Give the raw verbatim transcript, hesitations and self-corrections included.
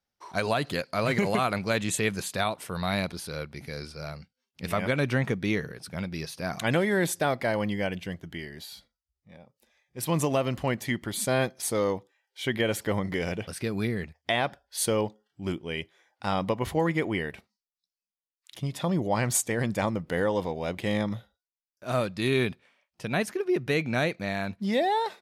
I like it. I like it a lot. I'm glad you saved the stout for my episode because um, if yeah. I'm going to drink a beer, it's going to be a stout. I know you're a stout guy when you got to drink the beers. Yeah. This one's eleven point two percent, so should get us going good. Let's get weird. Absolutely. Uh, but before we get weird, can you tell me why I'm staring down the barrel of a webcam? Oh, dude. Tonight's going to be a big night, man. Yeah?